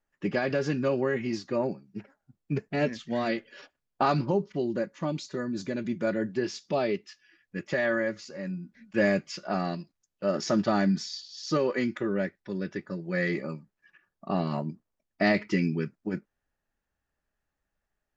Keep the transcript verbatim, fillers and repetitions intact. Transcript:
The guy doesn't know where he's going. That's why I'm hopeful that Trump's term is going to be better despite the tariffs and that um, uh, sometimes so incorrect political way of um, acting with, with